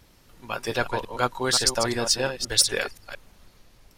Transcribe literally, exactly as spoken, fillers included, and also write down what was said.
Baterako gakoez eztabaidatzea, bestea.